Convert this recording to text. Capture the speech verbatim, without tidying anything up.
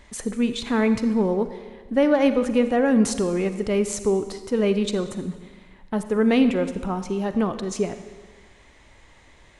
had reached Harrington Hall, they were able to give their own story of the day's sport to Lady Chiltern, as the remainder of the party had not as yet.